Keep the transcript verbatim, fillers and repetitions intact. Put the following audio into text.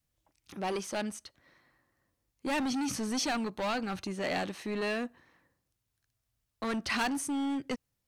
weil ich sonst ja mich nicht so sicher und geborgen auf dieser Erde fühle. Und tanzen ist